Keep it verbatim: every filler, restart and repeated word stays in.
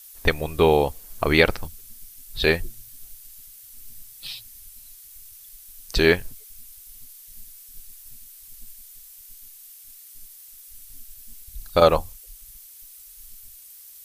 de mundo abierto. Sí, sí, claro.